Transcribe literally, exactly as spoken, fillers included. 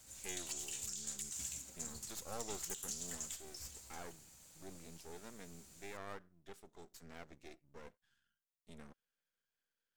K-Rool, and then, you know, just all those different nuances. I really enjoy them, and they are difficult to navigate, but, you know,